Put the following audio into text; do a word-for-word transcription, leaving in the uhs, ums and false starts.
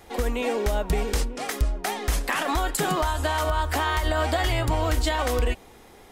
kuni wabi karmoto waga wakalo dole buja uri